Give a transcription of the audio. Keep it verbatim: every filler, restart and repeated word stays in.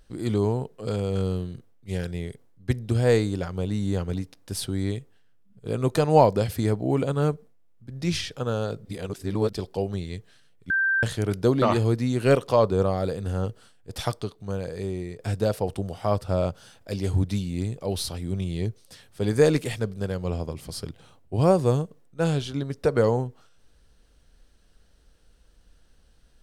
له يعني بده هاي العملية عملية التسوية، لأنه كان واضح فيها بقول أنا بديش أنا دي أنا الوقت القومية آخر الدولة صح. اليهودية غير قادرة على إنها تحقق أهدافها وطموحاتها اليهودية أو الصهيونية، فلذلك إحنا بدنا نعمل هذا الفصل. وهذا نهج اللي متبعه